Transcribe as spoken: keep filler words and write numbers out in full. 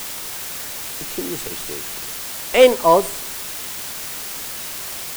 İkinci seçtik. En az